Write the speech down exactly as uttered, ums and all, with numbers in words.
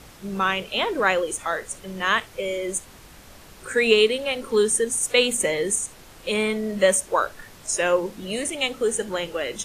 mine and Riley's hearts, and that is creating inclusive spaces in this work. So using inclusive language